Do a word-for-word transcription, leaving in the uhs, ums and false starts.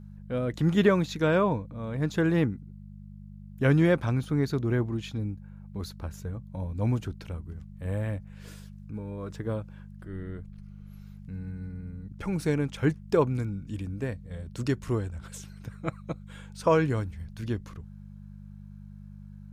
어, 김기령 씨가요. 어, 현철님 연휴에 방송에서 노래 부르시는 모습 봤어요. 어, 너무 좋더라고요. 예, 뭐 제가 그 음, 평소에는 절대 없는 일인데 예, 두 개 프로에 나갔습니다. 설 연휴에 두 개 프로.